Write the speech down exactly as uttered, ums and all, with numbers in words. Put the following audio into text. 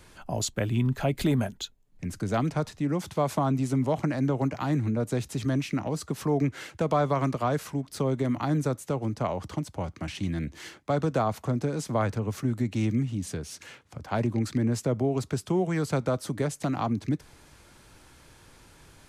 Aus Berlin Kai Clement. Insgesamt hat die Luftwaffe an diesem Wochenende rund hundertsechzig Menschen ausgeflogen. Dabei waren drei Flugzeuge im Einsatz, darunter auch Transportmaschinen. Bei Bedarf könnte es weitere Flüge geben, hieß es. Verteidigungsminister Boris Pistorius hat dazu gestern Abend mit